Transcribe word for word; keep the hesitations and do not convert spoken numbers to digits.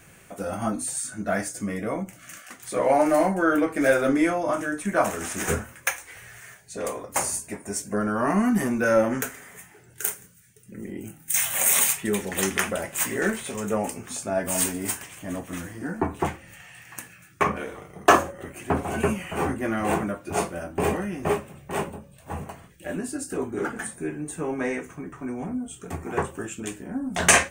the Hunt's diced tomato. So all in all, we're looking at a meal under two dollars here. So let's get this burner on, and um, let me peel the label back here so I don't snag on the can opener here. Uh, okay, we're gonna open up this bad boy, and this is still good. It's good until May of twenty twenty-one. It's got a good expiration date there.